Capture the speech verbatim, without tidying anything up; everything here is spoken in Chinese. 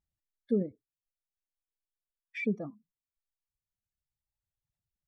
对，是的。